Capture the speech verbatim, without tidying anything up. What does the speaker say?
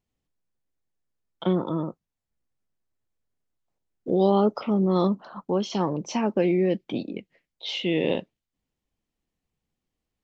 嗯嗯。我可能我想下个月底去